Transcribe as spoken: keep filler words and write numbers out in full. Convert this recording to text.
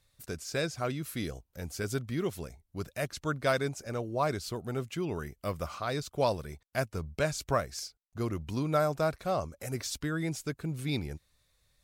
that says how you feel and says it beautifully, with expert guidance and a wide assortment of jewelry of the highest quality at the best price. Go to Blue Nile dot com and experience the convenience.